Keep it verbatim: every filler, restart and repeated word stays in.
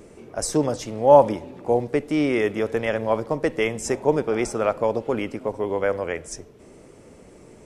assumerci nuovi compiti e di ottenere nuove competenze come previsto dall'accordo politico col governo Renzi.